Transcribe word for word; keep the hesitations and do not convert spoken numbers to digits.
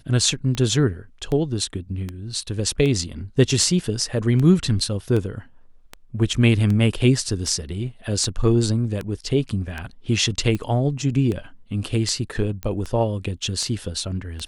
and a certain deserter told this good news to Vespasian, that Josephus had removed himself thither, which made him make haste to the city, as supposing that with taking that he should take all Judea, in case he could but withal get Josephus under his